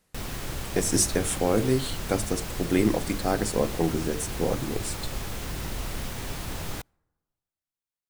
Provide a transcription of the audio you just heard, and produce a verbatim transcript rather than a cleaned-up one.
Es ist erfreulich, dass das Problem auf die Tagesordnung gesetzt worden ist.